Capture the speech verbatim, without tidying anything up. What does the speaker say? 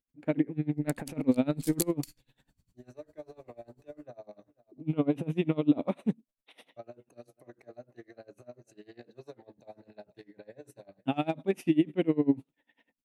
Cali- Una casa rodante, bro. Y esa casa rodante hablaba, No, esa sí no hablaba. para atrás, porque la tigresa, sí, ellos se montaban en la tigresa. Ah, pues sí, pero